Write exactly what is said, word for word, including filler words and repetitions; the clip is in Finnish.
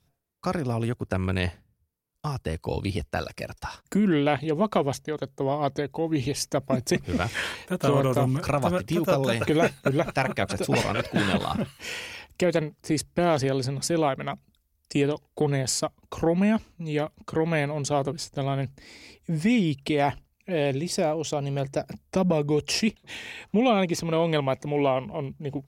Karilla oli joku tämmöinen A T K-vihje tällä kertaa. Kyllä, ja vakavasti otettava A T K-vihje sitä paitsi. Hyvä. Tätä tuota, odotamme. Kravatti tiukalle. Kyllä, kyllä. Tärkkäykset suoraan nyt kuunnellaan. Käytän siis pääasiallisena selaimena tietokoneessa Chromea, ja Chromeen on saatavissa tällainen veikeä lisäosa nimeltä Tamagotchi. Mulla on ainakin semmoinen ongelma, että mulla on, on niin kuin